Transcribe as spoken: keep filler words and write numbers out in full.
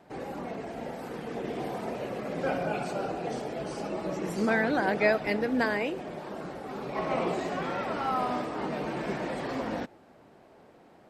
This is Mar-a-Lago, end of night.